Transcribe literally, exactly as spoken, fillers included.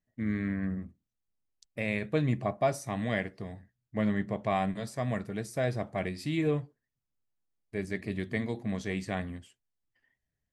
Mm, eh, pues mi papá está muerto. Bueno, mi papá no está muerto, él está desaparecido desde que yo tengo como seis años.